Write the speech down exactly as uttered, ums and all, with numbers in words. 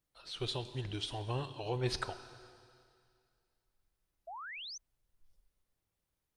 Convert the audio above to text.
soixante mille deux cent vingt Romescan.